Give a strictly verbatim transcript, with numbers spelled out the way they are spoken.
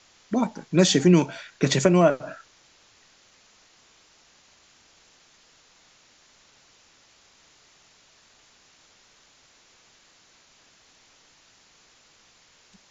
واحده الناس شايفينه، كانت شايفاه ان هو